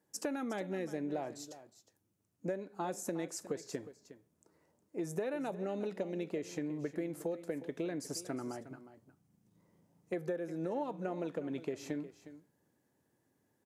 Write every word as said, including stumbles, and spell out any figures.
Cisterna magna is enlarged. Then ask the next question. Is there an abnormal communication between fourth ventricle and cisterna magna? If there is no abnormal communication,